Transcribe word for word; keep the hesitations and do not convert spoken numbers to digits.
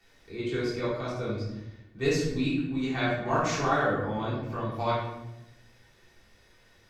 H O Scale Customs. This week we have Mark Schreier on from Fox